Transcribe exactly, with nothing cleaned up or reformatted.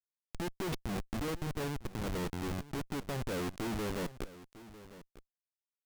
救急室に医療人材不足などを理由に救急患者を受け入れろ。